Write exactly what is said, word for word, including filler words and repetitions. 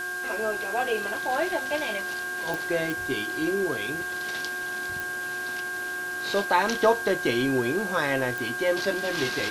Mọi người chọn body mà nó phối thêm cái này nè. Ok, chị Yến Nguyễn. Số tám chốt cho chị Nguyễn Hòa nè, chị cho em xin thêm địa chỉ.